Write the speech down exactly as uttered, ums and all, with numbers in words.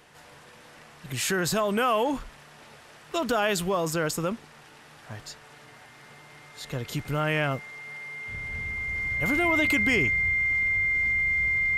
You can sure as hell know. They'll die as well as the rest of them. Right. Just gotta keep an eye out. Never know where they could be.